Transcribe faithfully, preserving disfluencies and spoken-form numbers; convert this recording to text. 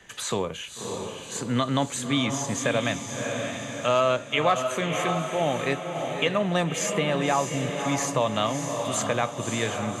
pessoas. Não, não percebi isso, sinceramente. Uh, eu acho que foi um filme bom. Eu, eu não me lembro se tem ali algum twist ou não. Tu se calhar poderias me